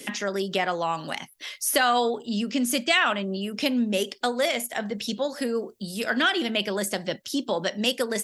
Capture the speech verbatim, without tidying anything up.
naturally get along with. So you can sit down and you can make a list of the people who you, or not even make a list of the people, but make a list